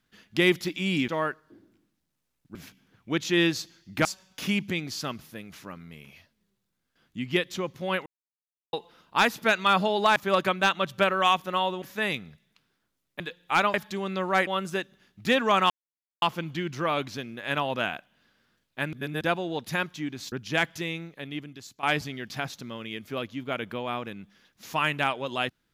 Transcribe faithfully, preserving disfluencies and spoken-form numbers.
gave to Eve, start, which is God's keeping something from me. You get to a point where well, I spent my whole life, I feel like I'm that much better off than all the thing. And I don't like doing the right ones that did run off and do drugs and, and all that. And then the devil will tempt you to rejecting and even despising your testimony and feel like you've got to go out and find out what life is.